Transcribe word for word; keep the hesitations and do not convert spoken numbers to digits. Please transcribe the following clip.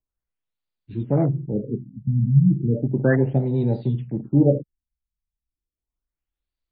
Justamente, é, é, é, tu pega essa menina assim, tipo, pura.